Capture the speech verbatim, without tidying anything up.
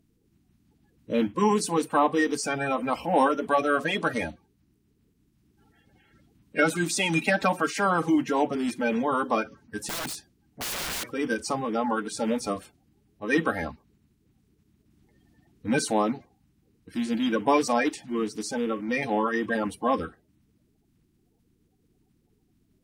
And Buz was probably a descendant of Nahor, the brother of Abraham. As we've seen, we can't tell for sure who Job and these men were, but it seems likely that some of them were descendants of, of Abraham. And this one, if he's indeed a Buzite, who is descendant of Nahor, Abraham's brother.